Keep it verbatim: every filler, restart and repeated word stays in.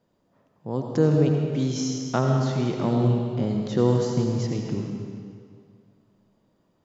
Walter Makepeace, Ang Swee Aun and Choor Singh Sidhu.